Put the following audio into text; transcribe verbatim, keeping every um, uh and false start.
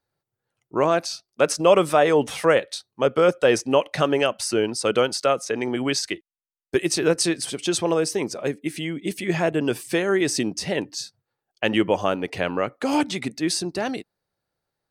Right? That's not a veiled threat. My birthday's not coming up soon, so don't start sending me whiskey. But it's that's it's just one of those things. If you if you had a nefarious intent and you're behind the camera, God, you could do some damage.